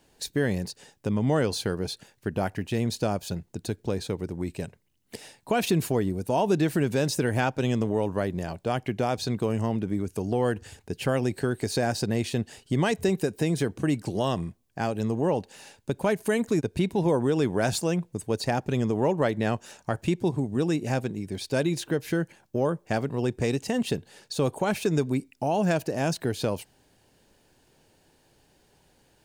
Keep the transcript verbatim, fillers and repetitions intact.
experience the memorial service for Doctor James Dobson that took place over the weekend. Question for you. With all the different events that are happening in the world right now, Doctor Dobson going home to be with the Lord, the Charlie Kirk assassination, you might think that things are pretty glum out in the world. But quite frankly, the people who are really wrestling with what's happening in the world right now are people who really haven't either studied Scripture or haven't really paid attention. So a question that we all have to ask ourselves,